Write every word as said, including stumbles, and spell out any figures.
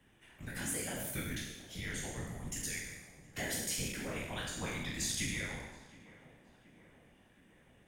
Because they have food, here's what we're going to do. There's a takeaway on its way to the studio.